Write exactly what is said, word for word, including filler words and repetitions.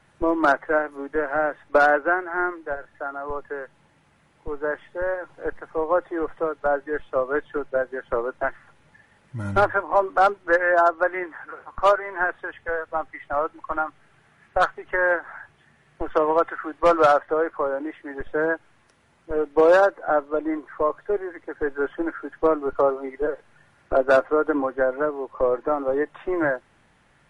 ما مطرح بوده هست. بعضا هم در سنوات گذشته اتفاقاتی افتاد، بعضیش ثابت شد، بعضیش ثابت نشد. من من به اولین کار این هستش که من پیشنهاد میکنم وقتی که مسابقات فوتبال به هفته‌های پایانیش میرسه باید اولین فاکتوری رو که فدراسیون فوتبال به کار میگیره از افراد مجرب و کاردان و یه تیم